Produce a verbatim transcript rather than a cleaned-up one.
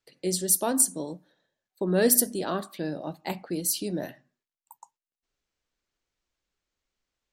is responsible for most of the outflow of aqueous humor.